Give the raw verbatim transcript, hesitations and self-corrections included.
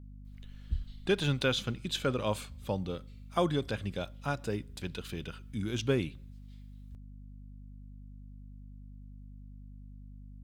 Dit is een test van iets verderaf van de Audio-Technica A T twintig veertig U S B.